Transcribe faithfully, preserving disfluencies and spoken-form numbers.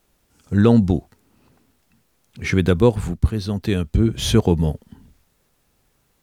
Lambeaux. Je vais d'abord vous présenter un peu ce roman.